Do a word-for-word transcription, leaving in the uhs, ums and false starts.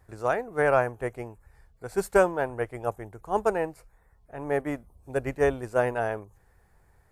design, where I am taking the system and breaking up into components, and maybe in the detailed design I am